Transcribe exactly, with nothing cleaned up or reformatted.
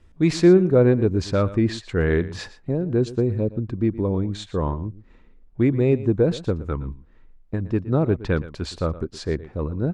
We soon got into the southeast trades, and as they happened to be blowing strong, we made the best of them, and did not attempt to stop at Saint Helena,